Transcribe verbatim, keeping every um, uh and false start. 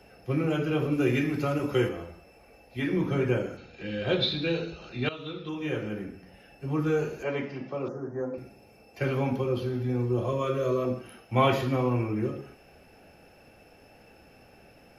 Bunun etrafında yirmi tane köy var. yirmi köyde e, hepsi de yazları dolu yerlerin. E, burada elektrik parası ödeyen, telefon parası ödeyen oluyor, havale alan, maaşını alan oluyor.